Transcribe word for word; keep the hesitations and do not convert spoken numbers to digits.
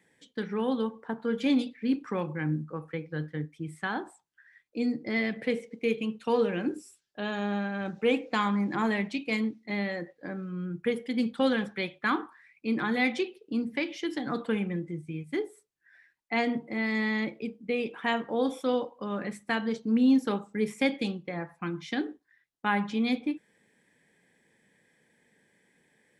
the role of pathogenic reprogramming of regulatory T cells in uh, precipitating tolerance, uh, breakdown in allergic and uh, um, precipitating tolerance breakdown in allergic, infectious, and autoimmune diseases. And uh, it, they have also uh, established means of resetting their function by genetic